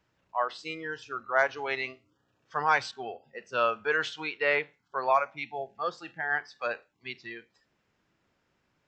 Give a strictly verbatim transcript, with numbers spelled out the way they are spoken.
our seniors who are graduating from high school. It's a bittersweet day for a lot of people, mostly parents, but me too.